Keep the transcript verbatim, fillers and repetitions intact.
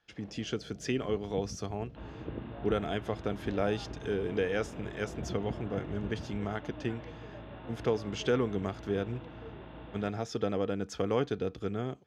T-Shirts für zehn Euro rauszuhauen, wo dann einfach dann vielleicht äh, in der ersten, ersten zwei Wochen bei, mit dem richtigen Marketing fünftausend Bestellungen gemacht werden und dann hast du dann aber deine zwei Leute da drinne